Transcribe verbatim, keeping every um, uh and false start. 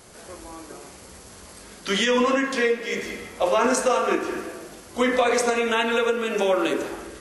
तो ये उन्होंने ट्रेन की थी, अफगानिस्तान में थी, कोई पाकिस्तानी नाइन इलेवन में इन्वॉल्व नहीं था।